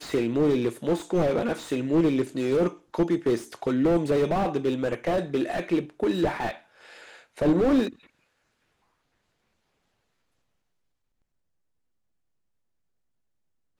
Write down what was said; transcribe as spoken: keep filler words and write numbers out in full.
المول اللي في موسكو هيبقى نفس المول اللي في نيويورك، كوبي بيست، كلهم زي بعض بالماركات بالاكل بكل حاجه. فالمول